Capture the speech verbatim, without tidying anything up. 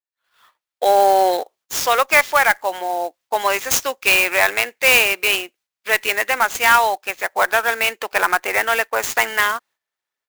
o solo que fuera como, como dices tú, que realmente ve, retienes demasiado o que se acuerda realmente o que la materia no le cuesta en nada,